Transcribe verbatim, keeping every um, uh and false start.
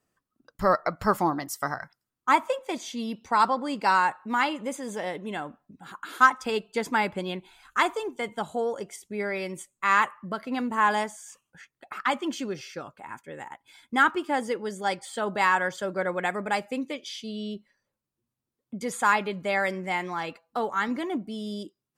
per- performance for her. I think that she probably got my, this is a, you know, hot take, just my opinion. I think that the whole experience at Buckingham Palace, I think she was shook after that. Not because it was like so bad or so good or whatever, but I think that she decided there and then like, oh, I'm going to be